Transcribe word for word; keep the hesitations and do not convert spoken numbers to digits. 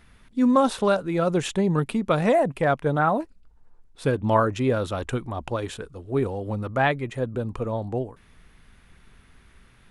"You must let the other steamer keep ahead, Captain Alick," said Margie as I took my place at the wheel when the baggage had been put on board.